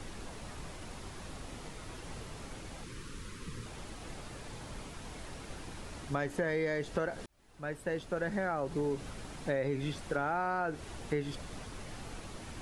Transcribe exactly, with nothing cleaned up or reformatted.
Mas isso aí é a história. Mas isso é a história real do é, registrado, registrado.